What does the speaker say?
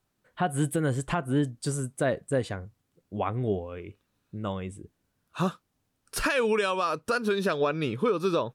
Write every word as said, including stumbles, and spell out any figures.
他只是真的是他只是就是在在想玩我而已，你懂我意思？哈，太无聊吧，单纯想玩你，会有这种？